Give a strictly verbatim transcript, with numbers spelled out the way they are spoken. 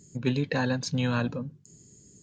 Billy Talent's new album.